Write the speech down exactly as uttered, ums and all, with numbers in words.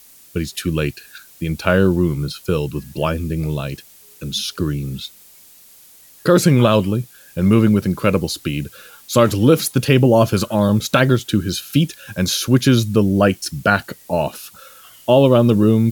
But he's too late. The entire room is filled with blinding light and screams. Cursing loudly and moving with incredible speed, Sarge lifts the table off his arm, staggers to his feet, and switches the lights back off. All around the room,